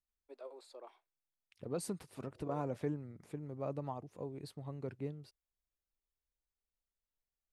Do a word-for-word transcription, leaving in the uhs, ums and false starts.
جامد قوي الصراحه. بس انت اتفرجت بقى على فيلم فيلم بقى ده معروف قوي اسمه هانجر جيمز؟